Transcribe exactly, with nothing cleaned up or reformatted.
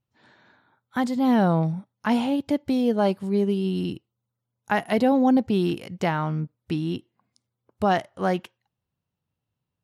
I don't know. I hate to be like really, I, I don't want to be downbeat, but like